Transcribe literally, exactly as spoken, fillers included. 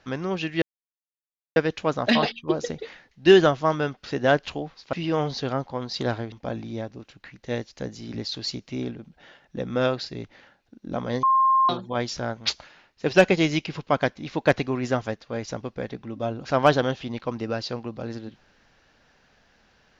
Maintenant, aujourd'hui, avec trois enfants, tu vois, c'est deux enfants même, c'est déjà trop. Puis on se rend compte si la réunion n'est pas liée à d'autres critères, c'est-à-dire les sociétés, le- les mœurs et la manière dont on voit ça. C'est pour ça que j'ai dit qu'il faut pas, cat- il faut catégoriser en fait. Ouais, ça peut pas être global. Ça ne va jamais finir comme débat si on globalise.